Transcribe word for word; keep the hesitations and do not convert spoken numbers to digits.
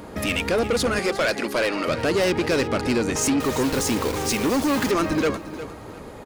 Tiene cada personaje para triunfar en una batalla épica de partidas de cinco contra cinco. Sin duda un juego que te mantendrá